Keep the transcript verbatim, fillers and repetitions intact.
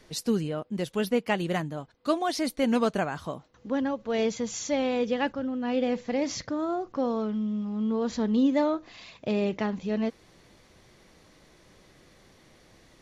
estudio, después de Calibrando. ¿Cómo es este nuevo trabajo? Bueno, pues es, eh, llega con un aire fresco, con un nuevo sonido, eh, canciones